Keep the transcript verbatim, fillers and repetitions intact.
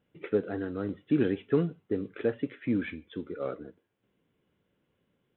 Die Musik wird einer neuen Stilrichtung, dem Classic Fusion, zugeordnet.